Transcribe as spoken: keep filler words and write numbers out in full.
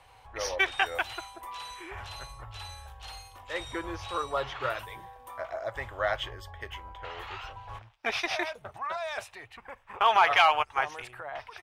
Go up with you. Thank goodness for ledge grabbing. I, I think Ratchet is pigeon-toed or something. Blast it! Oh my god, what am I seeing? Crack.